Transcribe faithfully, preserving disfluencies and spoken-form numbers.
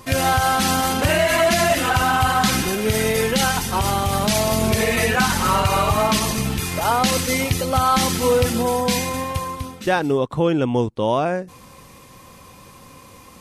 Cha nụ khôi là một tối